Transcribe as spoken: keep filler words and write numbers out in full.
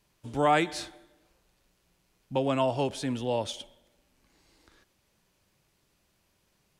bright, but when all hope seems lost.